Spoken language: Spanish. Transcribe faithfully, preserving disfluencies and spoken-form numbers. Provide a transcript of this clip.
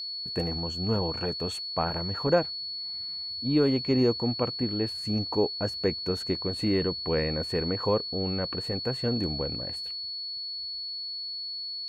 tenemos nuevos retos para mejorar. Y hoy he querido compartirles cinco aspectos que considero pueden hacer mejor una presentación de un buen maestro.